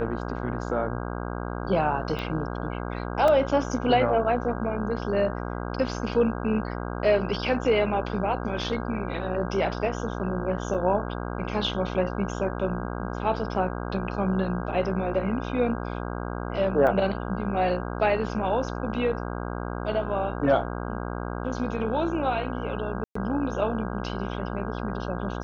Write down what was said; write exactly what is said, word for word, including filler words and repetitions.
wichtig, würde ich sagen. Ja, definitiv. Aber jetzt hast du vielleicht Genau. auch einfach mal ein bisschen Tipps gefunden. Ähm, ich kann es dir ja mal privat mal schicken, äh, die Adresse von dem Restaurant. Dann kannst du mal vielleicht, wie gesagt, beim Vatertag, dann kommenden beide mal dahin führen. Ähm, und Ja, dann haben die mal beides mal ausprobiert. Und aber ja. das mit den Rosen war eigentlich, oder mit den Blumen ist auch eine gute Idee. Vielleicht merke ich mir das einfach